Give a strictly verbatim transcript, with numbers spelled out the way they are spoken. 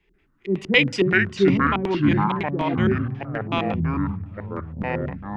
It takes it to him I will give my daughter. Uh,